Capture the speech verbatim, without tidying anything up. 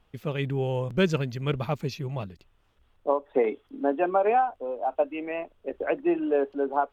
ይፈቂድዎ በዚ ክንጅምር ብሓፈሽ እዩ ማለት እዩ ኦኬ መጀመርያ ኣካዴሚ እቲ ዕድል ስለዝሃብ